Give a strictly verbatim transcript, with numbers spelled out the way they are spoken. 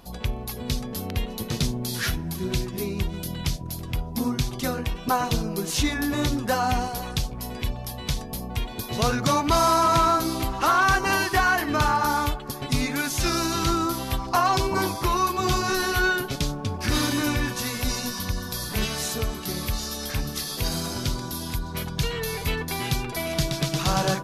흔들린 물결 마음을 실른다. 멀고 먼 하늘 닮아 이룰 수 없는 꿈을 그늘진 뱃속에 감춘다.